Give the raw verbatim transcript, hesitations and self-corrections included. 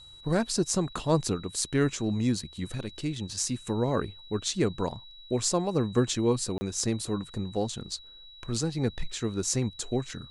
Perhaps at some concert of spiritual music you've had occasion to see Ferrari or Chiabra or some other virtuoso in the same sort of convulsions, presenting a picture of the same torture.